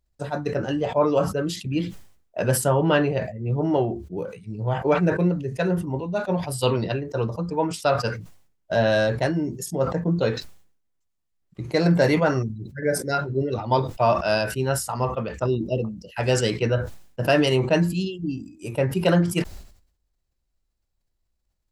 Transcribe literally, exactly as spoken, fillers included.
حد كان قال لي حوار الوقت ده مش كبير. بس هم يعني يعني هم و... و- يعني وإح- واحنا كنا بنتكلم في الموضوع ده كانوا حذروني، قال لي انت لو دخلت جوه مش هتعرف تطلع. آه كان اسمه اتاك اون تايتن، بيتكلم تقريبا عن حاجه اسمها هجوم العمالقه، آه في ناس عمالقه بيحتلوا الارض، حاجه زي كده. انت فاهم يعني، وكان في كان في كلام كتير.